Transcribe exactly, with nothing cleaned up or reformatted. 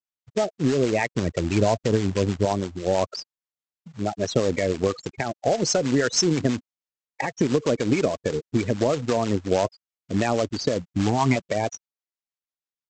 not really acting like a leadoff hitter. He wasn't drawing his walks. Not necessarily a guy who works the count. All of a sudden, we are seeing him actually look like a leadoff hitter. He was drawing his walks, and now, like you said, long at bats.